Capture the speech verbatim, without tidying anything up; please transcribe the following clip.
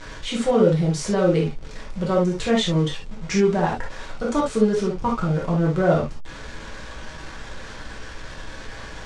She followed him slowly, but on the threshold drew back, a thoughtful little pucker on her brow.